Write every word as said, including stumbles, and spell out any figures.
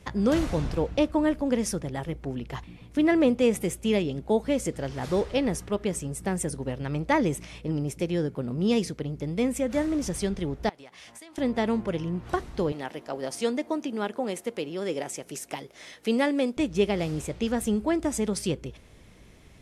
no encontró eco en el Congreso de la República. Finalmente, este estira y encoge se trasladó en las propias instancias gubernamentales. El Ministerio de Economía y Superintendencia de Administración Tributaria se enfrentaron por el impacto en la recaudación de continuar con este periodo de gracia fiscal. Finalmente llega la iniciativa cincuenta cero siete,